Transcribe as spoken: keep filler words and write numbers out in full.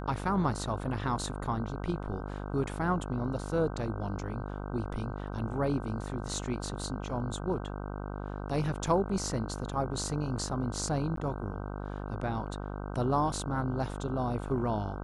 I found myself in a house of kindly people who had found me on the third day wandering, weeping and raving through the streets of St John's Wood. They have told me since that I was singing some insane doggerel about the last man left alive, hurrah,